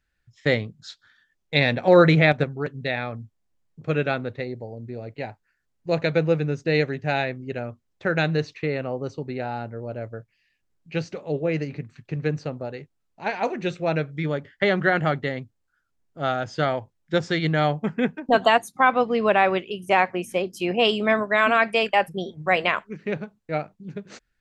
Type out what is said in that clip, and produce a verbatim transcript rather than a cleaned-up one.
things and already have them written down, put it on the table and be like, yeah, look, I've been living this day every time, you know, turn on this channel, this will be on or whatever. Just a way that you could convince somebody. I, I would just want to be like, hey, I'm Groundhog Day. Uh, so just so you know. No, that's probably what I would exactly say to you. Hey, you remember Groundhog Day? That's me right now. Yeah. Yeah.